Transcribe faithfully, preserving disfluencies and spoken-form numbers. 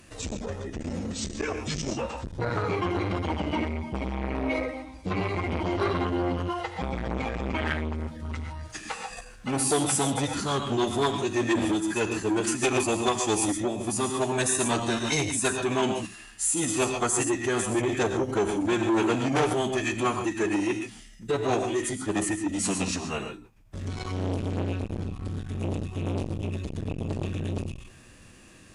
Nous sommes samedi trente novembre deux mille vingt-quatre. Merci de nous avoir choisis pour vous informer ce matin exactement six heures passées de quinze minutes à Bukavu, le numéro en territoire décalé. D'abord, les titres de cette édition du journal.